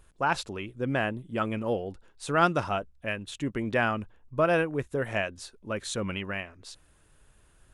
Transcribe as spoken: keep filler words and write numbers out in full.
Lastly, the men, young and old, surround the hut and, stooping down, butt at it with their heads, like so many rams.